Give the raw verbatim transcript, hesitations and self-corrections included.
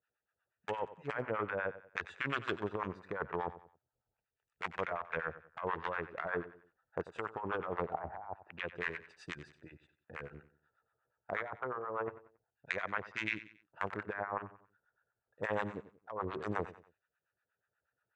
Well, I know that as soon as it was on the schedule and put out there, I was like, I had circled it. I was like, I have to get there to see the speech. And I got there early. I got my seat, hunkered down, and I was in the